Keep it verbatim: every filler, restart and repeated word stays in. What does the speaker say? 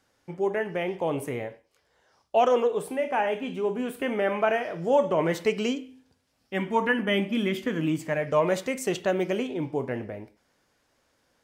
Important bank कौन से हैं, और उसने कहा है कि जो भी उसके मेंबर है वो डोमेस्टिकली इंपॉर्टेंट बैंक की लिस्ट रिलीज करें, डोमेस्टिक सिस्टमिकली इंपॉर्टेंट बैंक।